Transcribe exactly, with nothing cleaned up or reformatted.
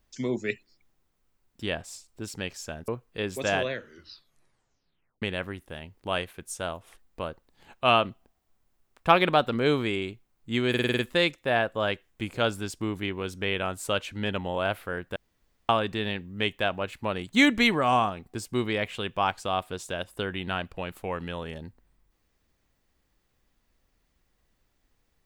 movie. Yes, this makes sense. Is What's that hilarious? I mean, everything, life itself. But um, talking about the movie, you would think that, like, because this movie was made on such minimal effort, that probably didn't make that much money. You'd be wrong. This movie actually box officed at thirty-nine point four million dollars.